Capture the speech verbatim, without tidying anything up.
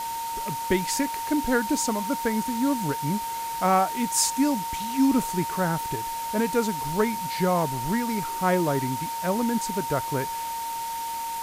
basic compared to some of the things that you have written, uh, it's still beautifully crafted, and it does a great job really highlighting the elements of a ducklet